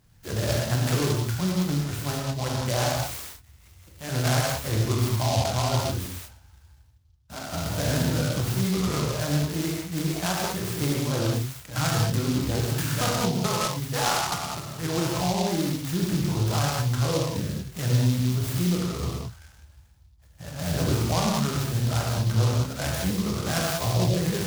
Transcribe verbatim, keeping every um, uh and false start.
that and there was a twinkling flame point gap and an act a blue small causes. Uh, and the placebo group and the, the advocacy was kind of new because yeah, there was only two people who died from COVID in the placebo group. And there was one person who died from COVID in the vaccine group. That's the whole thing.